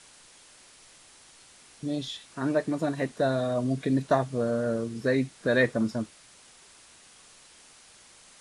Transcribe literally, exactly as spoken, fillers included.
ماشي، عندك مثلا حتة ممكن نفتح ب- زي ثلاثة مثلا.